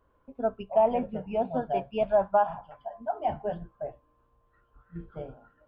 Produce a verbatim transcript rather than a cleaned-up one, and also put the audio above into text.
Tropicales lluviosos de tierras bajas. No me acuerdo, pero dice...